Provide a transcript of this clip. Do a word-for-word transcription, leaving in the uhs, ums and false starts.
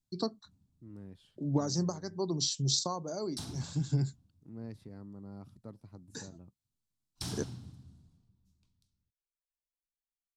ماشي. وعايزين بقى حاجات برضه مش مش صعبة قوي. ماشي يا عم، انا اخترت حد سهل.